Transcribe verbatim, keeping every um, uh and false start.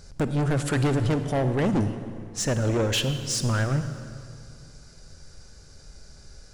But you have forgiven him already, said Alyosha, smiling.